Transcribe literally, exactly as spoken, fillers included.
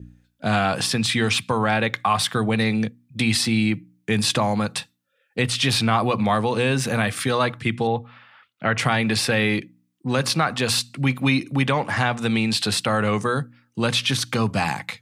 uh, since your sporadic Oscar-winning D C installment. It's just not what Marvel is, and I feel like people are trying to say, let's not just we we we don't have the means to start over. Let's just go back.